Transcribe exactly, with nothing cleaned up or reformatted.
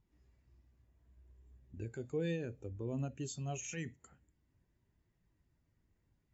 Да какое это? Была написана ошибка.